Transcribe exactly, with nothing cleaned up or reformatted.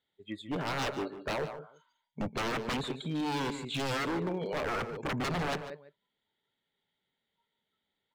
desviados e tal. Então eu penso que esse dinheiro, não, o problema não é